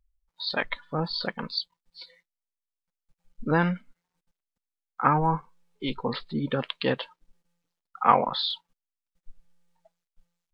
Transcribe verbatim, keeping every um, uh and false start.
sec for seconds. Then hour equals d dot get hours.